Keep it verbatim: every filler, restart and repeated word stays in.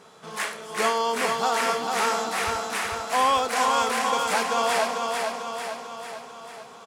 یا محمد عالم به فدا